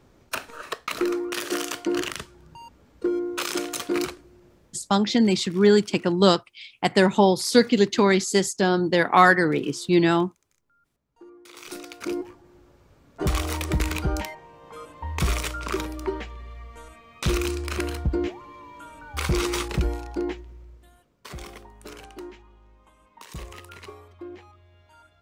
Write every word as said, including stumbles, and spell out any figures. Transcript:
Function, they should really take a look at their whole circulatory system, their arteries, you know.